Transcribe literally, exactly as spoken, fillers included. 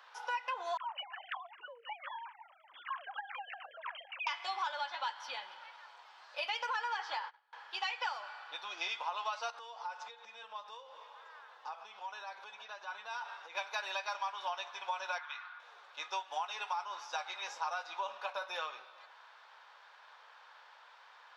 একটা এত ভালোবাসা পাচ্ছি আমি, এটাই তো ভালোবাসা, কি তাই তো? কিন্তু এই ভালোবাসা তো আজকের দিনের মতো আপনি মনে রাখবেন কিনা জানি না, এখানকার এলাকার মানুষ অনেকদিন মনে রাখবে, কিন্তু মনের মানুষ যাকে নিয়ে সারা জীবন কাটাতে হবে